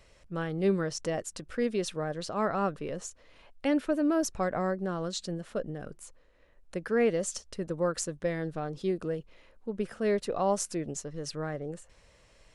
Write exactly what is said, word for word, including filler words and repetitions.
My numerous debts to previous writers are obvious, and for the most part are acknowledged in the footnotes. The greatest, to the works of Baron von Hughley, will be clear to all students of his writings.